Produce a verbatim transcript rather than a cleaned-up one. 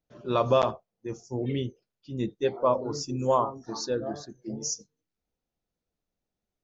là-bas des fourmis qui n'étaient pas aussi noires que celles de ce pays-ci.